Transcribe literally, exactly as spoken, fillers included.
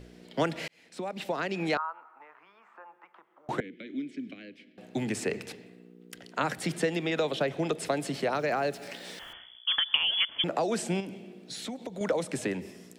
Und so habe ich vor einigen Jahren eine riesen dicke Buche bei uns im Wald umgesägt. achtzig Zentimeter, wahrscheinlich hundertzwanzig Jahre alt. Von außen super gut ausgesehen.